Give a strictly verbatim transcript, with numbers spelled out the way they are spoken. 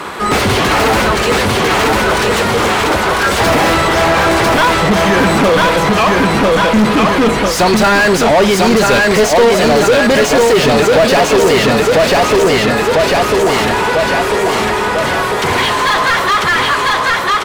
Sometimes all you need is a pistol and a little bit of precision. Watch out for wind. Watch out for wind. Watch out for wind. Watch out for wind.